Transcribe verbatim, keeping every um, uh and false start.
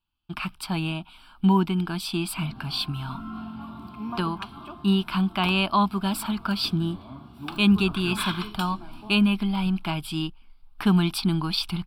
각처에 모든 것이 살 것이며 또 이 강가에 어부가 설 것이니 엔게디에서부터 에네글라임까지 그물 치는 곳이 될